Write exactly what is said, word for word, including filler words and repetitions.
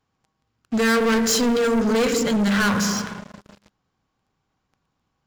There were two new lifts in the house.